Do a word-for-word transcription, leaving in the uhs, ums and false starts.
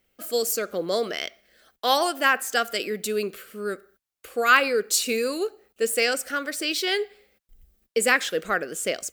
full circle moment. All of that stuff that you're doing pr- prior to the sales conversation is actually part of the sales